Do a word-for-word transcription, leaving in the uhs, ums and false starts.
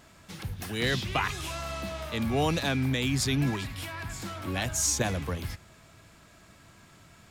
We're back in one amazing week. Let's celebrate.